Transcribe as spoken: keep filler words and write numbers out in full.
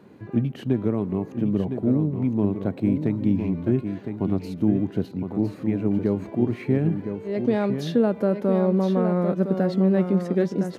Liczne grono w tym roku, mimo takiej tęgiej zimy, ponad stu uczestników bierze udział w kursie. Jak miałam trzy lata, to mama zapytała się mnie, na jakim chcę grać instrumencie.